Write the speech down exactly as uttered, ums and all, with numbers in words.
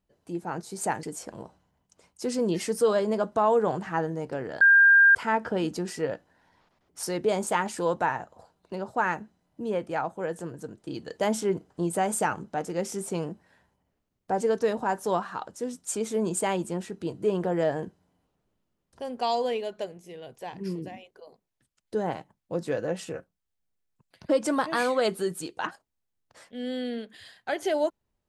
地方去想事情了，就是你是作为那个包容他的那个人，他可以就是随便瞎说，把那个话灭掉或者怎么怎么地的，但是你在想把这个事情，把这个对话做好，就是其实你现在已经是比另一个人更高的一个等级了，在处在一个、嗯、对，我觉得是可以这么安慰自己吧。嗯，而且我